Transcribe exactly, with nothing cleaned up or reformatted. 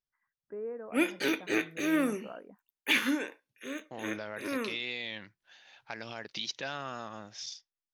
pero a la gente está muy todavía. Oh, la verdad que a los artistas